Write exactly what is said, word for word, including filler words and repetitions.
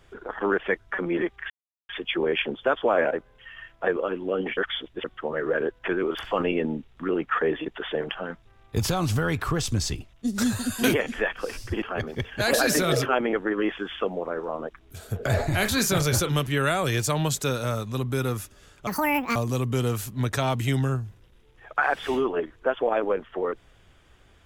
horrific comedic situations. That's why I I, I lunged when I read it, because it was funny and really crazy at the same time. It sounds very Christmassy. Yeah, exactly. The timing. Actually, I think sounds... the timing of release is somewhat ironic. Actually, it sounds like something up your alley. It's almost a, a little bit of a, horror. a little bit of macabre humor. Absolutely. That's why I went for it.